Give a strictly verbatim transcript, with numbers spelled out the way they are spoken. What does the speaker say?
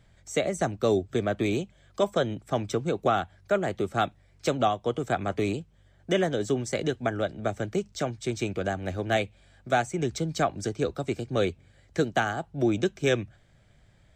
sẽ giảm cầu về ma túy, góp phần phòng chống hiệu quả các loại tội phạm, trong đó có tội phạm ma túy. Đây là nội dung sẽ được bàn luận và phân tích trong chương trình tọa đàm ngày hôm nay, và xin được trân trọng giới thiệu các vị khách mời. Thượng tá Bùi Đức Thiêm,